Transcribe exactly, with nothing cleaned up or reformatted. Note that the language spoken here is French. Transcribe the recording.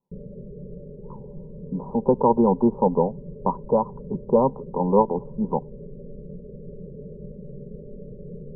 Ils sont accordés en descendant, par quarte et quinte dans l'ordre suivant.